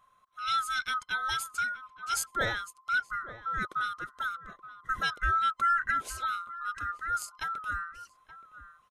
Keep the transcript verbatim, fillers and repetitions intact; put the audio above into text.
Lazy and arresting, disgraced every movement of people who had only two or three little first enemies.